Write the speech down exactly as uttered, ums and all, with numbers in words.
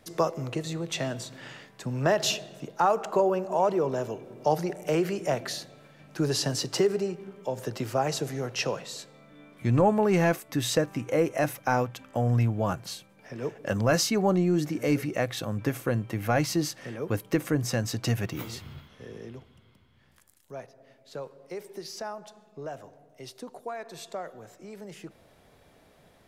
This button gives you a chance to match the outgoing audio level of the A V X to the sensitivity of the device of your choice. You normally have to set the A F out only once. Hello? Unless you want to use the A V X on different devices Hello? with different sensitivities. Hello? Right, so if the sound level is too quiet to start with, even if you